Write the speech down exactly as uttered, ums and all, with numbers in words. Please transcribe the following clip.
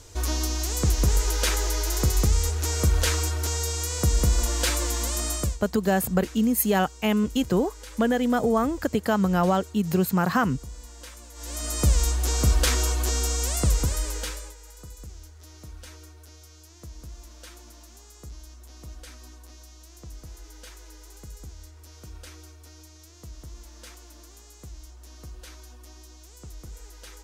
Petugas berinisial M itu menerima uang ketika mengawal Idrus Marham.